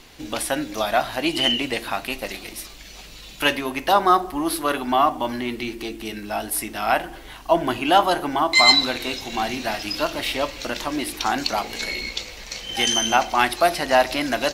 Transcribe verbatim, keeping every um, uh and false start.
बसंत द्वारा हरी झंडी देखा के करे गई। प्रतियोगिता में पुरुष वर्ग में बमनेडी के गेंदलाल सिदार और महिला वर्ग में पामगढ़ के कुमारी राधिका कश्यप प्रथम स्थान प्राप्त करें, जिनमन ला पाँच पाँच हजार के नगद